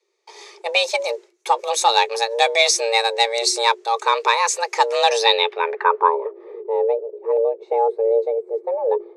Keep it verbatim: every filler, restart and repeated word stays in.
Ya belki de toplumsal olarak mesela Döbürsün ya da Devirs'in yaptığı o kampanya aslında kadınlar üzerine yapılan bir kampanya. Ee, ve hani bu şey olsun, linçe gitsin istemiyorum da